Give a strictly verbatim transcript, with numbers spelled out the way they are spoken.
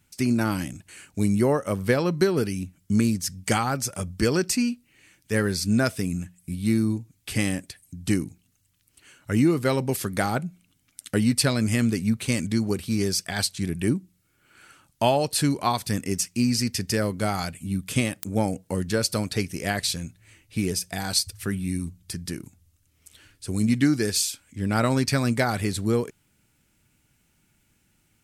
sixty-nine. When your availability meets God's ability, there is nothing you can't do. Are you available for God? Are you telling him that you can't do what he has asked you to do? All too often, it's easy to tell God you can't, won't, or just don't take the action he has asked for you to do. So when you do this, you're not only telling God his will